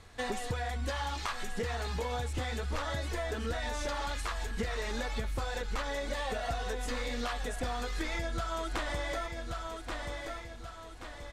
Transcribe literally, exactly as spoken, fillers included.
We swagged out, yeah, them boys came to play. Them land sharks, yeah, they looking for the play. The other team like it's gonna be a long day.